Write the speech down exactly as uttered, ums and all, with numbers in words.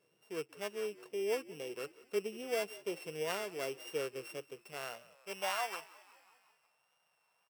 recovery coordinator for the U S Fish and Wildlife Service at the time. And now it's